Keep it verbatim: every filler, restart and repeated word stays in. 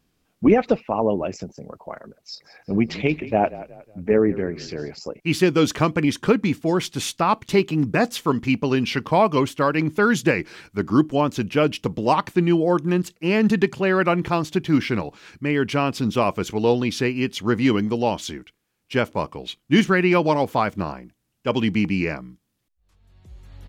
We have to follow licensing requirements, and we take that very, very seriously. He said those companies could be forced to stop taking bets from people in Chicago starting Thursday. The group wants a judge to block the new ordinance and to declare it unconstitutional. Mayor Johnson's office will only say it's reviewing the lawsuit. Jeff Buckles, News Radio one oh five point nine, W B B M.